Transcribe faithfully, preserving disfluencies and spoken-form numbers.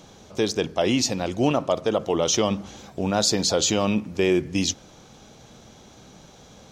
Desde el país, en alguna parte de la población, una sensación de disgusto.